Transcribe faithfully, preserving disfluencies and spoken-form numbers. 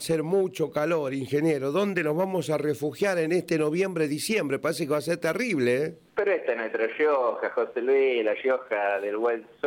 Ser mucho calor, ingeniero. ¿Dónde nos vamos a refugiar en este noviembre, diciembre? Parece que va a ser terrible, ¿eh? Pero esta es nuestra Rioja, José Luis, la Rioja del buen sol.